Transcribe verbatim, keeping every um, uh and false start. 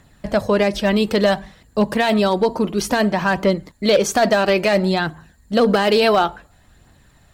خۆراکیانی کە لە ئۆکرانیا و بۆ کوردستان دەهاتن لە ئێستادا ڕێگانیە لەو بارەیەوە